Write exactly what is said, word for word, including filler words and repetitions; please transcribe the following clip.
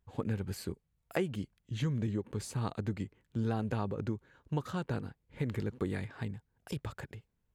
ꯍꯣꯠꯅꯔꯕꯁꯨ, ꯑꯩꯒꯤ ꯌꯨꯝꯗ ꯌꯣꯛꯄ ꯁꯥ ꯑꯗꯨꯒꯤ ꯂꯥꯟꯗꯥꯕ ꯑꯗꯨ ꯃꯈꯥ ꯇꯥꯅ ꯍꯦꯟꯒꯠꯂꯛꯄ ꯌꯥꯏ ꯍꯥꯏꯅ ꯑꯩ ꯄꯥꯈꯠꯂꯤ꯫